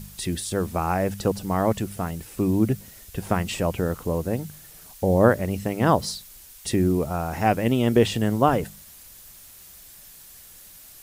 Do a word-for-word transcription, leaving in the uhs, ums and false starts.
to survive till tomorrow, to find food, to find shelter or clothing, or anything else, to uh, have any ambition in life.